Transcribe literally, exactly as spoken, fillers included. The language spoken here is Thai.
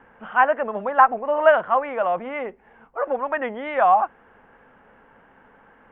สุดท้ายแล้วเกิดผมไม่รักผมก็ต้องเลิกกับเขาอีกเหรอพี่แล้วผมต้องเป็นอย่างนี้เหรอ